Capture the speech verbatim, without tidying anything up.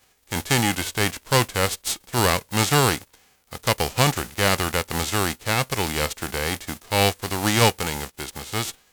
continue to stage protests throughout Missouri. A couple hundred gathered at the Missouri Capitol yesterday to call for the reopening of businesses.